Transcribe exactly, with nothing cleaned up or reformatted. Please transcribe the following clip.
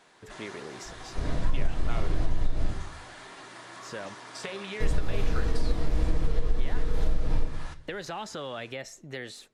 with re-releases. Yeah, I would. So same year as The Matrix. Yeah. There was also, I guess, there's